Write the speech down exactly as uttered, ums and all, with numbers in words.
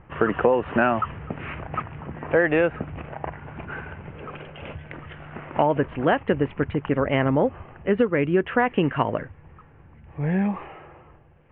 Pretty close now. There it is. All that's left of this particular animal is a radio tracking collar. Well,